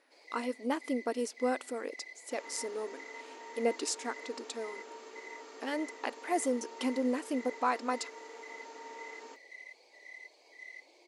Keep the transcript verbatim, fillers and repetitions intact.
"I have nothing but his word for it," said Sir Norman, in a distracted tone, "and at present can do nothing but bide my time."